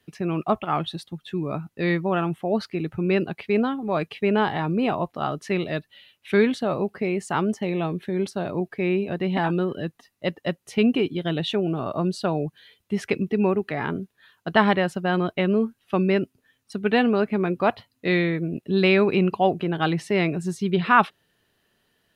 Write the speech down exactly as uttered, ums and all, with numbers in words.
til nogle opdragelsesstrukturer, øh, hvor der er nogle forskelle på mænd og kvinder, hvor kvinder er mere opdraget til, at følelser er okay, samtaler om følelser er okay, og det her med at, at, at tænke i relationer og omsorg, det, skal, det må du gerne. Og der har det altså været noget andet for mænd. Så på den måde kan man godt øh, lave en grov generalisering, og så sige, at vi har